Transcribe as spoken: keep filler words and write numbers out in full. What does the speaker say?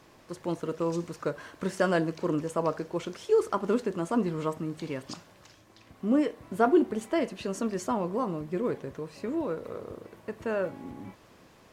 спонсор этого выпуска профессиональный корм для собак и кошек Хиллс, а потому что это на самом деле ужасно интересно. Мы забыли представить вообще на самом деле самого главного героя этого всего. Это